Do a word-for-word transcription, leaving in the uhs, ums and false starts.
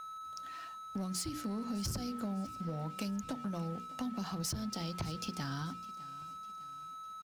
黃師傅去西貢和徑督路幫個後生仔睇跌打。